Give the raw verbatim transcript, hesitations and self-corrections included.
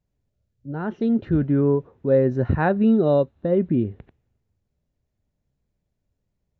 Nothing to do with having a baby.